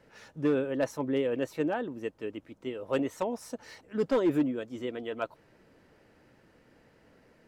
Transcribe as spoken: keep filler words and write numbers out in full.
de l'Assemblée nationale. Vous êtes député Renaissance. Le temps est venu, hein, disait Emmanuel Macron.